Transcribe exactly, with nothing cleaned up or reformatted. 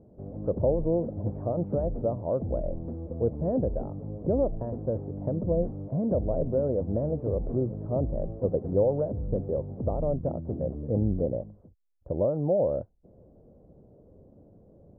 Proposals and contracts the hard way. With PandaDoc, you'll have access to templates and a library of manager-approved content so that your reps can build spot-on documents in minutes. To learn more,